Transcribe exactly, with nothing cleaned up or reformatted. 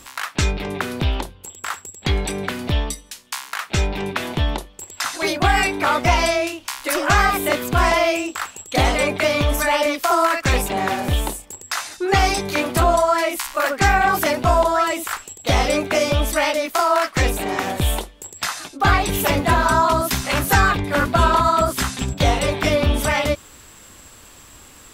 We work all day, to us it's play, getting things ready for Christmas. Making toys for girls and boys, getting things ready for Christmas. Bikes and dolls and soccer balls,